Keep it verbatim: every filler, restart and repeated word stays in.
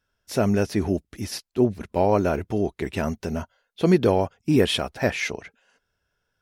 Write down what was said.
samlats ihop i storbalar på åkerkanterna som idag ersatt härsor.